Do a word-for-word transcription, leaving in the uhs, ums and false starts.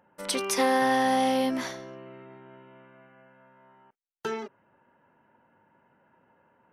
After time,